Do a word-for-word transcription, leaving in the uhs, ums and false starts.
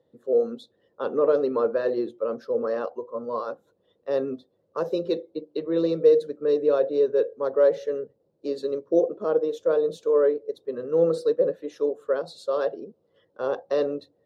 informs uh, not only my values, but I'm sure my outlook on life. And I think it, it, it really embeds with me the idea that migration is an important part of the Australian story. It's been enormously beneficial for our society. Uh, and